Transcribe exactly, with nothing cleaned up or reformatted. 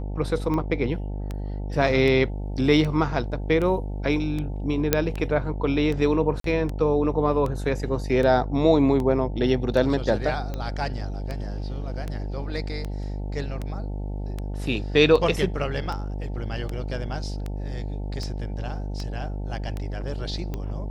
procesos más pequeños, o sea, eh, leyes más altas, pero hay minerales que trabajan con leyes de uno por ciento, uno coma dos, eso ya se considera muy, muy bueno, leyes brutalmente altas. La caña, la caña, eso es la caña, el doble que, que el normal. Sí, pero... Porque ese... el problema, el problema yo creo que además eh, que se tendrá será la cantidad de residuo, ¿no?